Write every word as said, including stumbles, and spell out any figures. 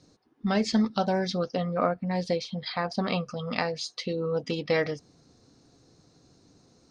Might some others within your organization have some inkling as to the their desires?